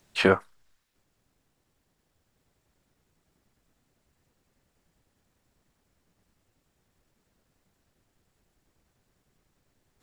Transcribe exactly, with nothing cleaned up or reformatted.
Tja.